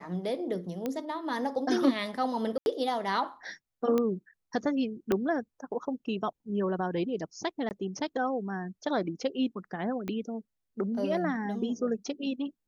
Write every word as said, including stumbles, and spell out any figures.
chạm đến được những cuốn sách đó, mà nó cũng tiếng Hàn không mà mình có biết gì đâu đọc. Ừ, thật ra thì đúng là ta cũng không kỳ vọng nhiều là vào đấy để đọc sách hay là tìm sách đâu, mà chắc là đi check in một cái rồi đi thôi, đúng nghĩa Ừ, là đi du đúng lịch check in ý.